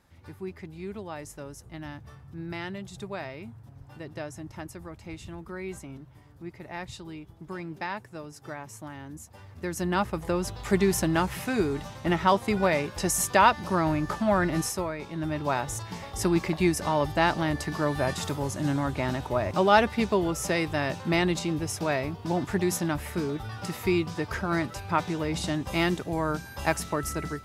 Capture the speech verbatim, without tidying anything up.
If we could utilize those in a managed way that does intensive rotational grazing, we could actually bring back those grasslands. There's enough of those, produce enough food in a healthy way to stop growing corn and soy in the Midwest. So we could use all of that land to grow vegetables in an organic way. A lot of people will say that managing this way won't produce enough food to feed the current population and or exports that are required.